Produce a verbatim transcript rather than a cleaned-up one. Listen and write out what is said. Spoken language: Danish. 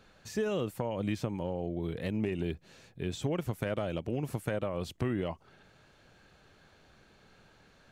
for ligesom at anmelde sorte forfattere eller brune forfatteres bøger.